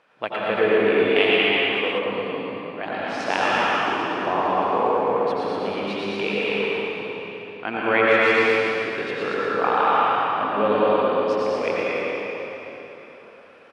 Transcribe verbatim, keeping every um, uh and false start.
Like a bitterly angry look ran the sound of long cords with leaves gay. Ungracious did this bird cry, and willows and wave.